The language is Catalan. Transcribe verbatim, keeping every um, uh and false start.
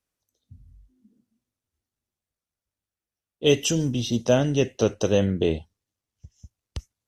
Ets un visitant i et tractarem bé.